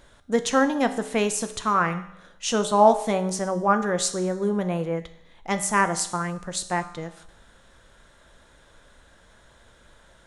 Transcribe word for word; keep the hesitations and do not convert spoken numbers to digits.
The turning of the face of time shows all things in a wondrously illuminated and satisfying perspective.